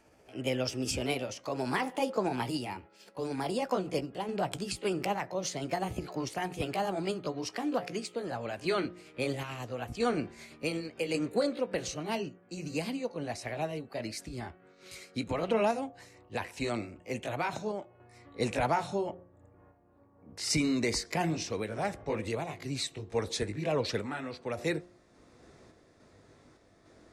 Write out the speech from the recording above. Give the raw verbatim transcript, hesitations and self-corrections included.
de los misioneros, como Marta y como María, como María contemplando a Cristo en cada cosa, en cada circunstancia, en cada momento, buscando a Cristo en la oración, en la adoración, en el encuentro personal y diario con la Sagrada Eucaristía. Y por otro lado, la acción, el trabajo, el trabajo sin descanso, ¿verdad? Por llevar a Cristo, por servir a los hermanos, por hacer